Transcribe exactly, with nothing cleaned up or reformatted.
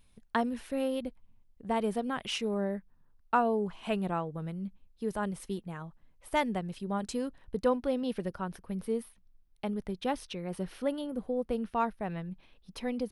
I'm afraid, that is, I'm not sure. Oh, hang it all, woman. He was on his feet now. Send them if you want to, but don't blame me for the consequences. And with a gesture, as if flinging the whole thing far from him, he turned his